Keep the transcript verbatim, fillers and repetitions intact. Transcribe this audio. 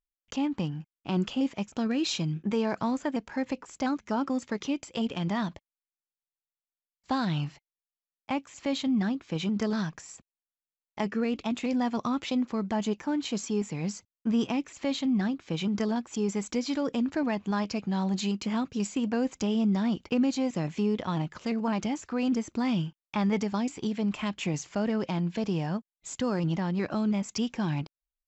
camping, and cave exploration. They are also the perfect stealth goggles for kids eight and up. five. X-Vision Night Vision Deluxe. A great entry-level option for budget-conscious users, the X-Vision Night Vision Deluxe uses digital infrared light technology to help you see both day and night. Images are viewed on a clear widescreen display, and the device even captures photo and video, storing it on your own S D card.